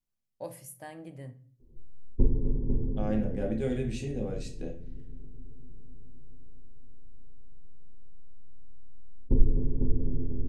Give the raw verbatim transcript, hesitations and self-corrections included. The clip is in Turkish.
Ofisten gidin. Aynen. Ya bir de öyle bir şey de var işte.